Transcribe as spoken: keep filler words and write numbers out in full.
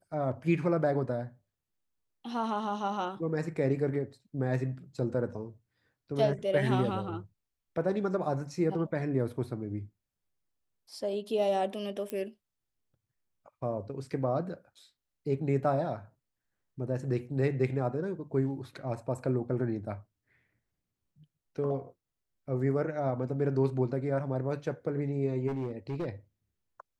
आ, पीठ वाला बैग होता है, हाँ हाँ हाँ हाँ हाँ। तो मैं ऐसे कैरी करके, मैं ऐसे चलता रहता हूँ, तो मैंने ऐसे चलते रहे, पहन हाँ लिया हाँ था वो। हाँ। पता नहीं मतलब आदत सी है, तो मैं हाँ, पहन लिया उसको उस समय भी। सही किया यार तूने तो फिर। हाँ, तो उसके बाद एक नेता आया, मतलब ऐसे देखने देखने आते हैं ना, को- कोई उसके आसपास का लोकल का नेता। तो वीवर मतलब मेरा दोस्त बोलता कि यार हमारे पास चप्पल भी नहीं है, ये नहीं है, ठीक है।